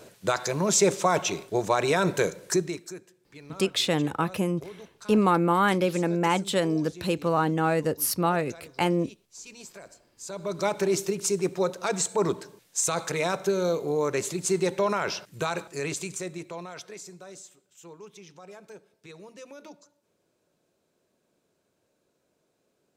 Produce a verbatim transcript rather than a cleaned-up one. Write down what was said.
Dacă nu se face o variantă cât de cât addiction, I can, in my mind, even imagine the people I know that smoke. And s-a băgat restricție de pot, a dispărut. S-a creat o restricție de tonaj, dar restricția de tonaj trebuie să-mi dai soluții și variantă pe unde mă duc.